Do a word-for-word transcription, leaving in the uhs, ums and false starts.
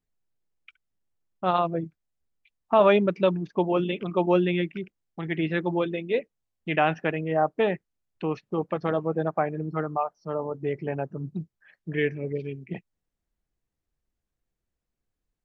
हाँ भाई। हाँ वही मतलब उसको बोल देंगे, उनको बोल देंगे कि उनके टीचर को बोल देंगे कि डांस करेंगे यहाँ पे, तो उसके ऊपर थोड़ा बहुत है ना, फाइनल में थोड़ा मार्क्स थोड़ा बहुत देख लेना तुम ग्रेड वगैरह इनके।